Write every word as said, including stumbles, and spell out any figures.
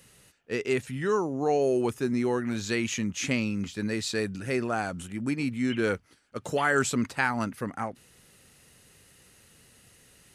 If your role within the organization changed and they said, hey, Labs, we need you to acquire some talent from out